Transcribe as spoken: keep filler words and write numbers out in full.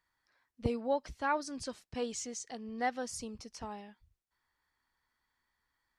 They walk thousands of paces and never seem to tire.